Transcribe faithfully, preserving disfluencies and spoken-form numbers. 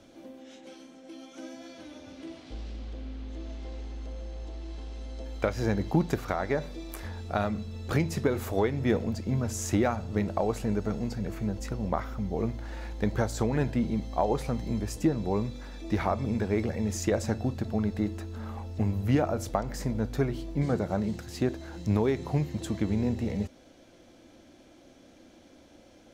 Das ist eine gute Frage. Ähm, prinzipiell freuen wir uns immer sehr, wenn Ausländer bei uns eine Finanzierung machen wollen. Denn Personen, die im Ausland investieren wollen, die haben in der Regel eine sehr, sehr gute Bonität. Und wir als Bank sind natürlich immer daran interessiert, neue Kunden zu gewinnen, die eine